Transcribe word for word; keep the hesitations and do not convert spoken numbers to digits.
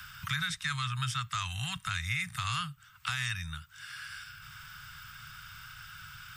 Ο Κλήρας και έβαζε μέσα τα ο, τα ι, τα α, αέρινα.